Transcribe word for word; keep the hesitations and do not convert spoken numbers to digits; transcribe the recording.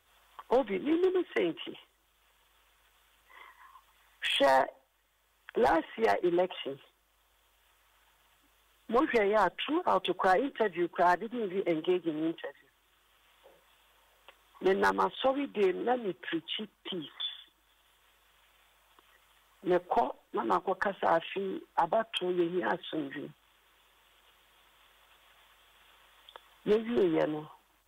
obi minimum senti share last year election mo hwe ya throughout to cry interview cry didn't even engage in interview then I'm sorry they let me preach peace ne ko na na ko kasa afi abato ye hi asundwe ye ye no